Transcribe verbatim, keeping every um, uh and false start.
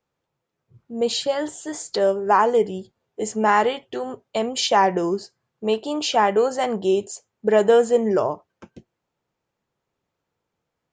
Michelle's sister Valerie is married to M. Shadows, making Shadows and Gates brothers-in-law.